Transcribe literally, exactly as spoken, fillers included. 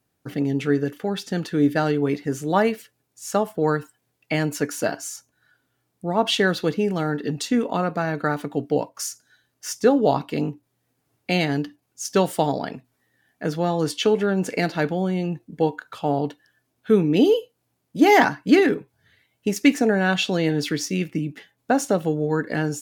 injury that forced him to evaluate his life, self-worth, and success. Rob shares what he learned in two autobiographical books, Still Walking and Still Falling, as well as children's anti-bullying book called Who, Me? Yeah, You. He speaks internationally and has received the Best of Award as